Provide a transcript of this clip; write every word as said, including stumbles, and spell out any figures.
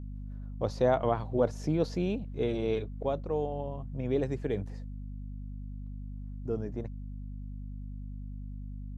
O sea, vas a jugar sí o sí eh, cuatro niveles diferentes, donde tienes